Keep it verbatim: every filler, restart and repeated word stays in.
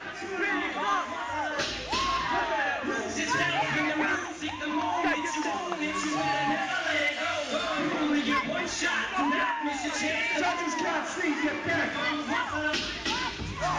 One shot, not miss a chance. I just can't see, get back.